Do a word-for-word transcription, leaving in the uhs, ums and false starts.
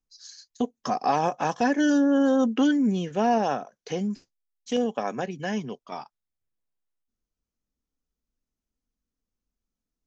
そっか、あ、上がる分には、天井があまりないのか。